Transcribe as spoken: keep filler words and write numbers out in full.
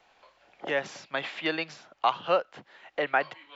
yes my feelings are hurt and my